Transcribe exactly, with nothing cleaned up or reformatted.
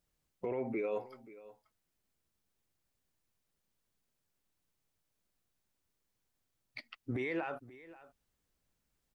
أوروبي اه. بيلعب